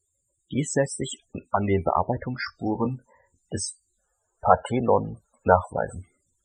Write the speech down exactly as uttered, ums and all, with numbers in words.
Dies lässt sich an den Bearbeitungsspuren des Parthenon nachweisen.